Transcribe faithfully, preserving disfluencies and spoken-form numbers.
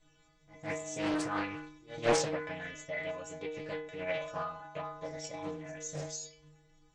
At the same time, he also recognized that it was a difficult period for doctors and nurses.